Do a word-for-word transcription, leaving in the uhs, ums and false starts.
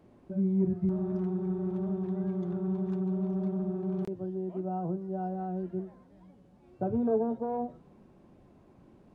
सभी लोगों को